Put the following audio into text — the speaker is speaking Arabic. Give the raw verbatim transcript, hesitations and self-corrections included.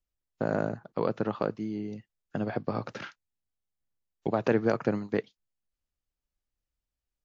فأوقات الرخاء دي أنا بحبها أكتر، وبعترف بيها أكتر من باقي.